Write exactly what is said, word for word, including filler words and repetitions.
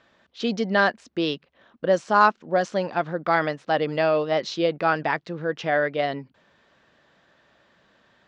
She did not speak, but a soft rustling of her garments let him know that she had gone back to her chair again.